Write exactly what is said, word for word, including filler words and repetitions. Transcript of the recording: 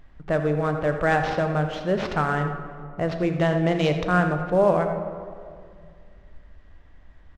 that we want their brass so much this time, as we've done many a time before.